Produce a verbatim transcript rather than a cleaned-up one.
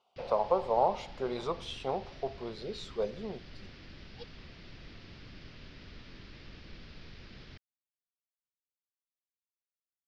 C'est en revanche que les options proposées soient limitées.